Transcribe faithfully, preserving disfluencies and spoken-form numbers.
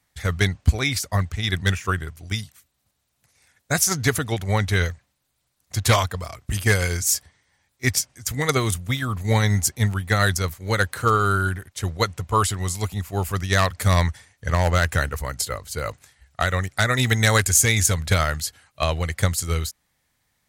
have been placed on paid administrative leave. That's a difficult one to to talk about because it's it's one of those weird ones in regards of what occurred to what the person was looking for for the outcome and all that kind of fun stuff. So I don't I don't even know what to say sometimes uh, when it comes to those